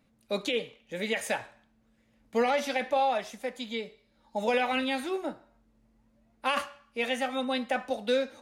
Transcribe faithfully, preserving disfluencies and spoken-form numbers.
Ok, je vais dire ça. Pour le reste, j'irai pas, je suis fatigué. Envoie-leur un lien Zoom. Ah, et réserve-moi une table pour deux.